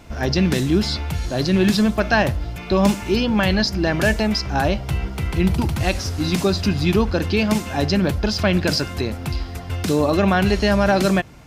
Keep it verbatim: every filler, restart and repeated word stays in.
Eigen values, तो eigen values हमें पता है, तो हम a minus lambda times I into x is equals to zero करके हम आइजन वेक्टर्स फाइंड कर सकते हैं। तो अगर मान लेते हैं हमारा अगर